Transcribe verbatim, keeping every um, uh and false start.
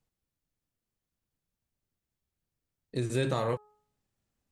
ازاي تعرف؟